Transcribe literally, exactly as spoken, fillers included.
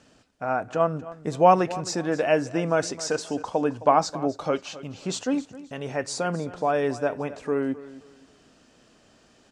Uh, John is widely considered as the most successful college basketball coach in history, and he had so many players that went through